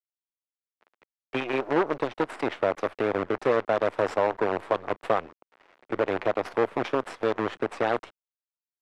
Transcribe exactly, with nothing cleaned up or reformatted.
Die E U unterstützt die Schwarz auf deren Bitte bei der Versorgung von Opfern. Über den Katastrophenschutz werden Spezialteams